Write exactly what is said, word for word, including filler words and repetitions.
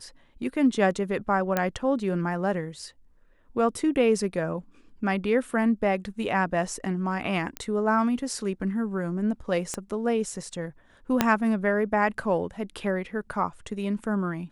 notes. You can judge of it by what I told you in my letters. Well, two days ago, my dear friend begged the abbess and my aunt to allow me to sleep in her room in the place of the lay sister, who, having a very bad cold, had carried her cough to the infirmary.